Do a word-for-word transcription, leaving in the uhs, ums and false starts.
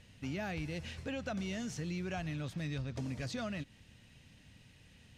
y aire, pero también se libran en los medios de comunicación, en